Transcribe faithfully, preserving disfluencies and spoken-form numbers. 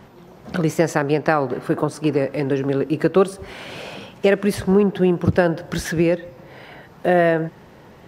A licença ambiental foi conseguida em dois mil e catorze. Era por isso muito importante perceber uh,